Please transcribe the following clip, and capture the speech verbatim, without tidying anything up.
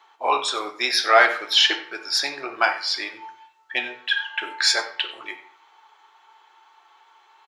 Also, these rifles ship with a single magazine pinned to accept only.